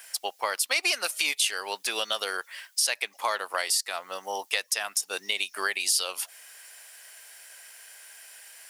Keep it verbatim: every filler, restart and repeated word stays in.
parts. Maybe in the future we'll do another second part of Rice Gum, and we'll get down to the nitty-gritties of